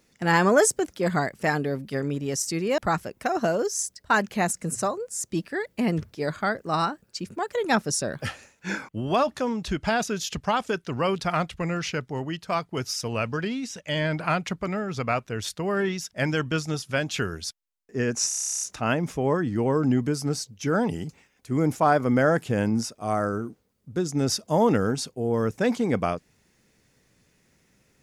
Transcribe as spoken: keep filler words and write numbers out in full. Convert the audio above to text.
And I'm Elizabeth Gearhart, founder of Gear Media Studio, Profit co-host, podcast consultant, speaker, and Gearhart Law Chief Marketing Officer. Welcome to Passage to Profit, the road to entrepreneurship, where we talk with celebrities and entrepreneurs about their stories and their business ventures. It's time for your new business journey. Two in five Americans are business owners or thinking about